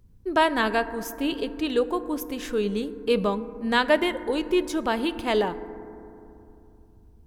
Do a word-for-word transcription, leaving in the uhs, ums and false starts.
বা নাগা কুস্তি একটি লোককুস্তি শৈলী এবং নাগাদের ঐতিহ্যবাহী খেলা।